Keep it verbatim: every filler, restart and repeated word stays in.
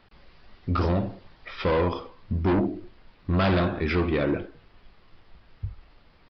Grand, fort, beau, malin et jovial.